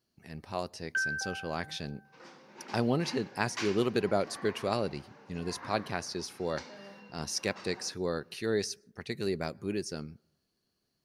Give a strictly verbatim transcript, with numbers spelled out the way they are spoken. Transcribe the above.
and politics and social action, I wanted to ask you a little bit about spirituality. You know, this podcast is for uh, skeptics who are curious, particularly about Buddhism.